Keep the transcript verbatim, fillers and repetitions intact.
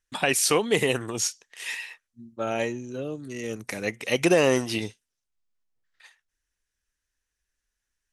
Mais ou menos. Mais ou menos, cara. É, é grande.